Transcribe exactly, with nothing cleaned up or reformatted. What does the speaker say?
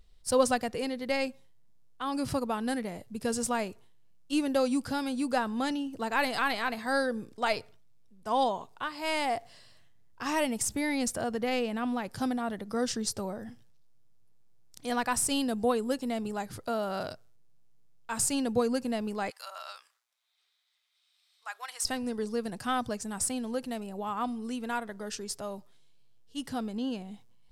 So it's like at the end of the day, I don't give a fuck about none of that, because it's like, even though you coming, you got money. Like I didn't, I didn't, I didn't heard like, dog. I had, I had an experience the other day, and I'm like coming out of the grocery store, and like I seen the boy looking at me like, uh, I seen the boy looking at me like, uh, like one of his family members live in a complex, and I seen him looking at me, and while I'm leaving out of the grocery store, he coming in.